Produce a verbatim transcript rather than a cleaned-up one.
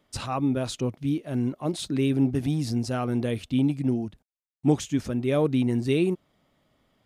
haben wir dort wie in uns Leben bewiesen sollen durch deine Gnade. Magst du von der dienen sehen?